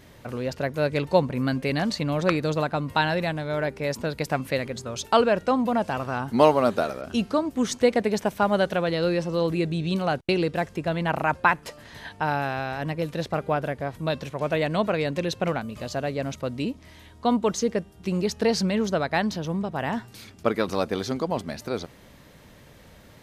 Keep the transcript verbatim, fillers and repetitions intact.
Ja es tracta que el comprin, m'entenen? Si no, els editors de La Campana diran a veure què estan fent aquests dos. Albert Tom, bona tarda. Molt bona tarda. I com vostè, que té aquesta fama de treballador i d'estar tot el dia vivint a la tele, pràcticament arrapat en aquell tres per quatre, que tres per quatre ja no, perquè hi ha teles panoràmiques, ara ja no es pot dir, com pot ser que tingués tres mesos de vacances? On va parar? Perquè els de la tele són com els mestres.